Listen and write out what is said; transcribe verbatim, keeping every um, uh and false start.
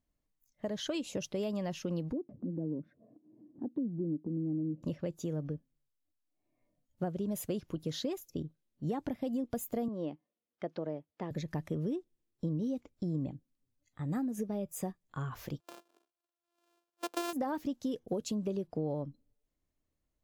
Хорошо еще, что я не ношу ни бот, ни галош, а то и денег у меня на них не хватило бы. Во время своих путешествий я проходил по стране, которая, так же как и вы, имеет имя. Она называется Африка. До Африки очень далеко.